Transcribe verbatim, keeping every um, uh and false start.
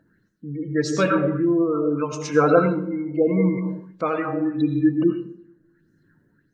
Il laisse pas des vidéos, euh, genre tu verras jamais une gamine parler de, de, de, de